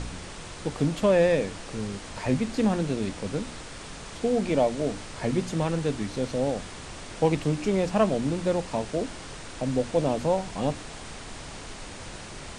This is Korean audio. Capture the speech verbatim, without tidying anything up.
또 근처에 그 갈비찜 하는 데도 있거든. 소옥이라고 갈비찜 하는 데도 있어서 거기 둘 중에 사람 없는 데로 가고 밥 먹고 나서 아